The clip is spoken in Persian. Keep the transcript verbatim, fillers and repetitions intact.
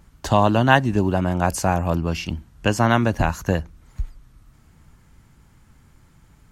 تا حالا ندیده بودم انقدر سرحال باشین. بزنم به تخته.